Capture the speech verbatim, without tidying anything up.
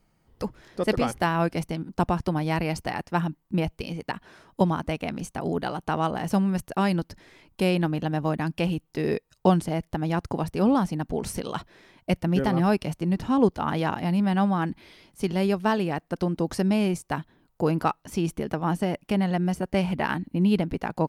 Totta se kai. Pistää oikeasti tapahtuman järjestäjät vähän miettiin sitä omaa tekemistä uudella tavalla. Ja se on mun mielestä ainut keino, millä me voidaan kehittyä, on se, että me jatkuvasti ollaan siinä pulssilla. Että mitä Kyllä. ne oikeasti nyt halutaan. Ja, ja nimenomaan sille ei ole väliä, että tuntuuko se meistä kuinka siistiltä, vaan se, kenelle me sitä tehdään, niin niiden pitää